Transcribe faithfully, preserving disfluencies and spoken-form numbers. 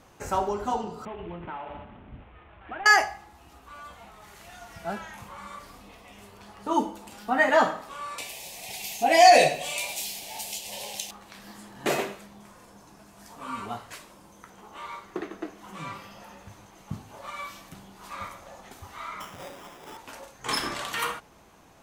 sáu bốn không không bốn sáu. Bắn đây. Đấy. Tu, bắn đây đâu? Bắn đây. Không ngủ à?